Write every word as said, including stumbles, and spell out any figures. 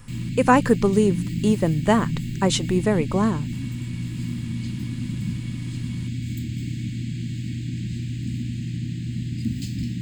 If I could believe even that, I should be very glad.